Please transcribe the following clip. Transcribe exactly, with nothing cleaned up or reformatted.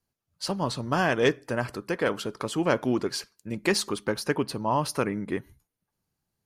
Samas on mäele ette nähtud tegevused ka suvekuudeks ning keskus peaks tegutsema aasta ringi.